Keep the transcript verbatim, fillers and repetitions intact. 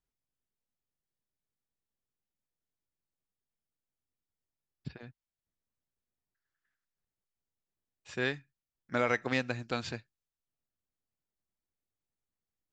Sí, sí. ¿Me la recomiendas entonces?